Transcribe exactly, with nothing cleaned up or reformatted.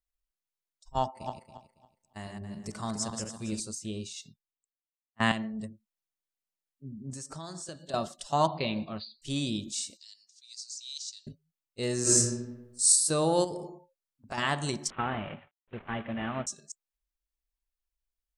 talking and the concept of free association. And this concept of talking or speech and free association is so badly tied to psychoanalysis.